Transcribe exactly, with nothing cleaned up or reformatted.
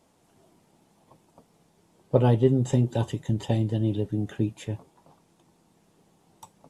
But I didn't think that it contained any living creature.